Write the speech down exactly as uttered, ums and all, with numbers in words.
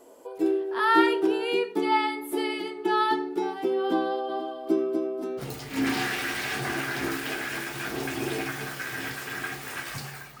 I keep dancing on my own.